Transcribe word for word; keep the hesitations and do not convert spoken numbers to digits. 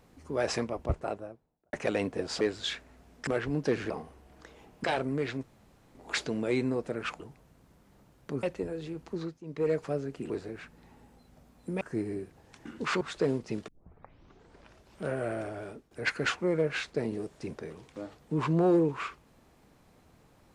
que vai sempre apartada aquela intenção, mas muitas vezes, carne mesmo costuma ir noutras coisas, porque é energia, pois o tempero é que faz aquilo, coisas, que os chocos têm um tempero, uh, as cachoeiras têm outro tempero, os mouros